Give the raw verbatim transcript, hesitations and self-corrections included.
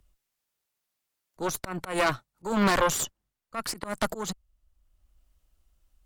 Kustantaja Gummerus kaksituhattakuusi